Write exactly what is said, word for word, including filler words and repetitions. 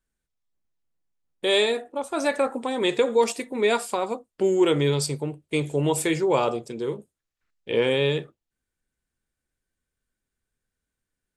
É para fazer aquele acompanhamento. Eu gosto de comer a fava pura mesmo, assim, como quem come uma feijoada, entendeu? É,